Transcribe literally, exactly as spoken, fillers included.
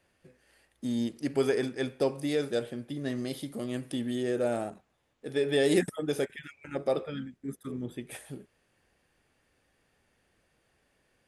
Y, y pues el, el top diez de Argentina y México en M T V era... De, de ahí es donde saqué una buena parte de mis gustos musicales.